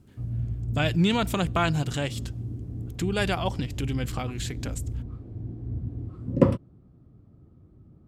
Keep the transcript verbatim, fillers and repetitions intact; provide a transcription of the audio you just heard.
Weil niemand von euch beiden hat recht. Du leider auch nicht, du, die mir die Frage geschickt hast.